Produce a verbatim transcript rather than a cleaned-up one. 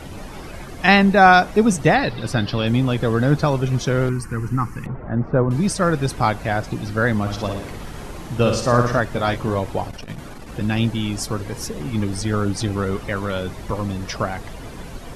And uh, it was dead, essentially. I mean, like, there were no television shows. There was nothing. And so when we started this podcast, it was very much like the Star Trek that I grew up watching. The nineties, sort of, you know, zero zero era Berman Trek.